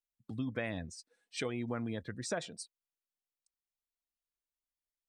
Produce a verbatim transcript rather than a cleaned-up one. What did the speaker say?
blue bands showing you when we entered recessions.